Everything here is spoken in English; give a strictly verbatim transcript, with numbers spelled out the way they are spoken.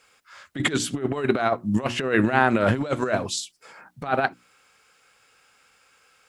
because we're worried about Russia, Iran, or whoever else. But